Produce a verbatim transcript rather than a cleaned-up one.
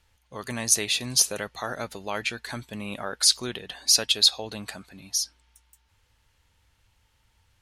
Organizations that are part of a larger company are excluded, such as holding companies.